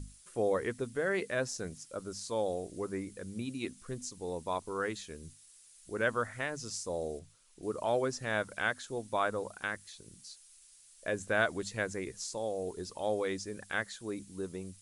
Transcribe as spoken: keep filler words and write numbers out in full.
For if the very essence of the soul were the immediate principle of operation, whatever has a soul would always have actual vital actions, as that which has a soul is always an actually living